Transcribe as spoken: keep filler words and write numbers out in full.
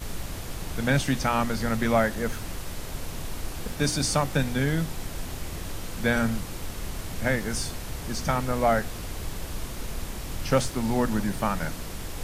The ministry time is going to be like, if, if this is something new, then, hey, it's, it's time to like trust the Lord with your finances.